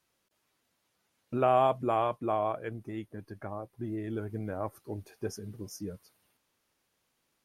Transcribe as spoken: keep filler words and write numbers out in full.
Bla, bla, bla, entgegnete Gabriele genervt und desinteressiert.